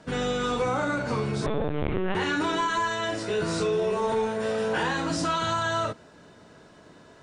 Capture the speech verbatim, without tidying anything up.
Never comes home, and my eyes get so long, and the sun